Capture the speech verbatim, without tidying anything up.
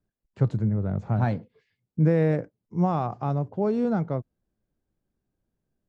共通点でございます。はい。はい、で、まあ、あのこういうなんか